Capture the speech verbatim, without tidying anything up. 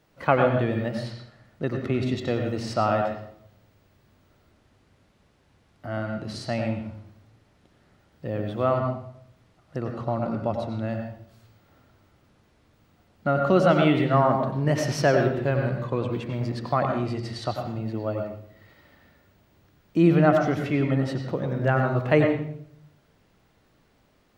Carry on doing this. Little piece just over this side. And the same there as well. Little corner at the bottom there. Now the colours I'm using aren't necessarily permanent colours, which means it's quite easy to soften these away. Even after a few minutes of putting them down on the paper,